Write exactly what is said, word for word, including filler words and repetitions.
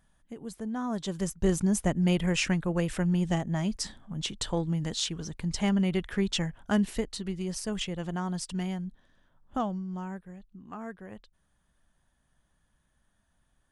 It was the knowledge of this business that made her shrink away from me that night, when she told me that she was a contaminated creature, unfit to be the associate of an honest man. Oh, Margaret, Margaret.